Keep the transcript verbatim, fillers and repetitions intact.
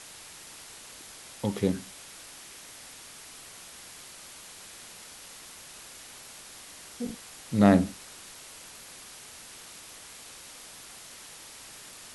Okay. Nein.